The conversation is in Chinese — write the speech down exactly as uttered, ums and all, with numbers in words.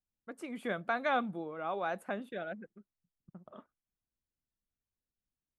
什么竞选班干部，然后我还参选了什么？